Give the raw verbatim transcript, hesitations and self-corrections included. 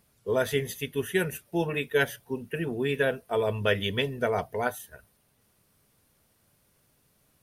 Les institucions públiques contribuïren a l'embelliment de la plaça.